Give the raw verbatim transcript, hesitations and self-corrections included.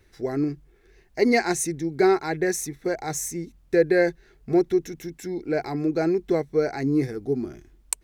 ƒua nu. Enye asidu gã aɖe si ƒe asi te ɖe mɔto tututu le Amuganutoa ƒe anyiehe gome.